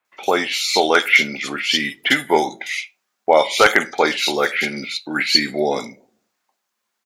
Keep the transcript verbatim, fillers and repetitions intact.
place selections receive two votes, while second place selections receive one.